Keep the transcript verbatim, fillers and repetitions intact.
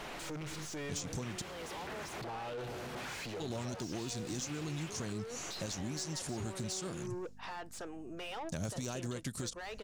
fünfzehn mal vier. Along with the wars in Israel and Ukraine as reasons for her concern. Now, F B I Director Chris